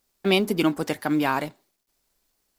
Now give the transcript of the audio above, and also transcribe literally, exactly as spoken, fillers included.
mente di non poter cambiare.